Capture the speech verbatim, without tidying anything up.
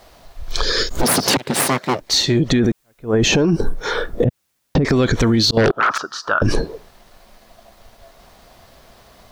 Just to take a second to do the calculation and take a look at the result once it's done.